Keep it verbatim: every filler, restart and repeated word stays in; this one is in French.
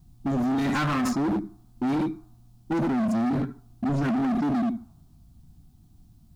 on voulait avancer et, on peut dire, nous avons été libres.